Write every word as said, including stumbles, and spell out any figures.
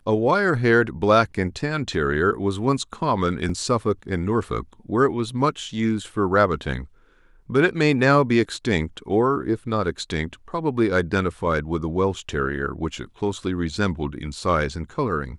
A wire-haired black and tan terrier was once common in Suffolk and Norfolk, where it was much used for rabbiting, but it may now be extinct, or, if not extinct, probably identified with the Welsh Terrier, which it closely resembled in size and coloring.